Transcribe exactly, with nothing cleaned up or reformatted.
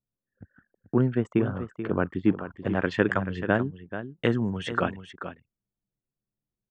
Un investigador que participa en la recerca musical és un musicòleg.